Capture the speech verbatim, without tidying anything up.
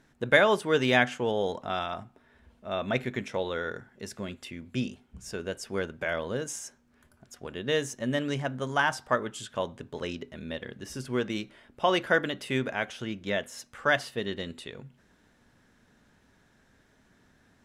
The barrel is where the actual uh, uh, microcontroller is going to be. So that's where the barrel is. That's what it is. And then we have the last part, which is called the blade emitter. This is where the polycarbonate tube actually gets press fitted into.